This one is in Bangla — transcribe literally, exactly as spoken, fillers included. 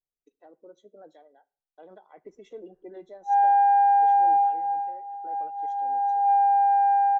খেয়াল করেছে কিনা জানি না, তারা কিন্তু আর্টিফিশিয়াল ইন্টেলিজেন্সটা এই সকল গাড়ির মধ্যে অ্যাপ্লাই করার চেষ্টা করছে।